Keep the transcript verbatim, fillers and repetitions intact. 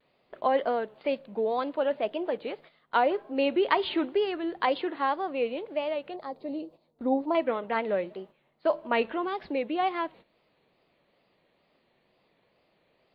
or uh, say go on for a second purchase, I maybe I should be able, I should have a variant where I can actually prove my brand loyalty. So Micromax, maybe I have